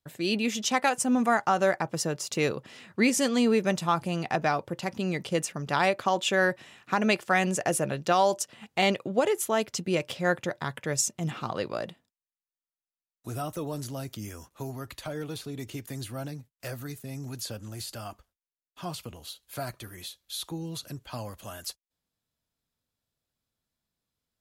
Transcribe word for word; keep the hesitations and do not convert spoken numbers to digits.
feed, you should check out some of our other episodes too. Recently, we've been talking about protecting your kids from diet culture, how to make friends as an adult, and what it's like to be a character actress in Hollywood. Without the ones like you, who work tirelessly to keep things running, everything would suddenly stop. Hospitals, factories, schools, and power plants.